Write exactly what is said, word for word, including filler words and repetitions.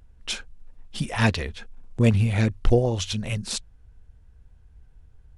he added when he had paused an instant.